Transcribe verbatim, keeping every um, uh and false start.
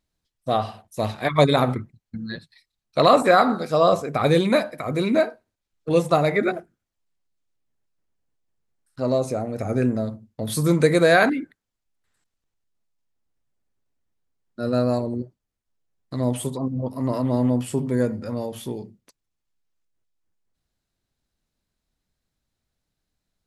صح صح، اقعد العب بالكلام. ماشي. خلاص يا عم، خلاص اتعادلنا اتعادلنا. خلصنا على كده. خلاص يا عم اتعادلنا، مبسوط انت كده يعني؟ لا لا لا والله. انا مبسوط، انا انا انا أنا مبسوط بجد، انا مبسوط.